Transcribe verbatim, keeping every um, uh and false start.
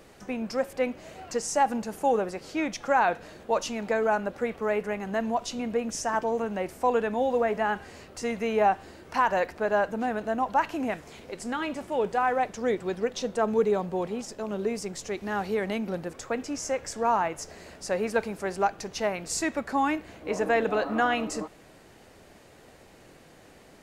been drifting to seven to four. There was a huge crowd watching him go around the pre-parade ring and then watching him being saddled, and they'd followed him all the way down to the uh, paddock, but at the moment they're not backing him. It's nine to four, direct route with Richard Dunwoody on board. He's on a losing streak now here in England of twenty-six rides, so he's looking for his luck to change. Super Coin is available at nine to